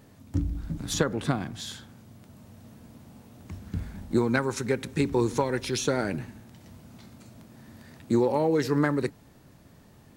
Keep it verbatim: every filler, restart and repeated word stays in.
several times. You will never forget the people who fought at your side. You will always remember the